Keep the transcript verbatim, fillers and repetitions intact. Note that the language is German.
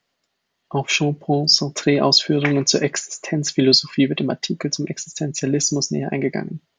Auch Jean-Paul Sartres Ausführungen zur Existenzphilosophie wird im Artikel zum Existentialismus näher eingegangen.